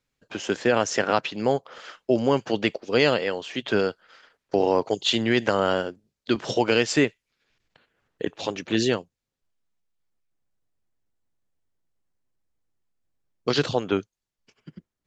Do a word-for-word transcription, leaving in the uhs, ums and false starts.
peut se faire assez rapidement, au moins pour découvrir et ensuite euh, pour euh, continuer d'un- de progresser et de prendre du plaisir. Moi, j'ai trente-deux.